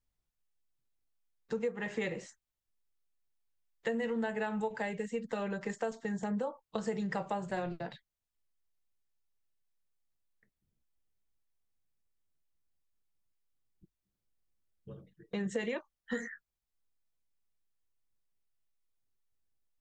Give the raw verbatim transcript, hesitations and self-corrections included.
¿Tú qué prefieres? ¿Tener una gran boca y decir todo lo que estás pensando o ser incapaz de hablar? ¿En serio?